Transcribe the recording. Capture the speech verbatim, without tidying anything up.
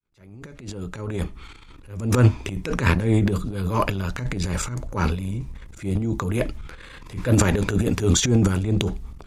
tránh các cái giờ cao điểm, vân vân. Thì tất cả đây được gọi là các cái giải pháp quản lý phía nhu cầu điện thì cần phải được thực hiện thường xuyên và liên tục.